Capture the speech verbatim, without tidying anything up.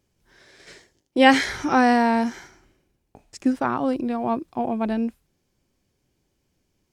Ja, og jeg er skide forarvet egentlig over, over hvordan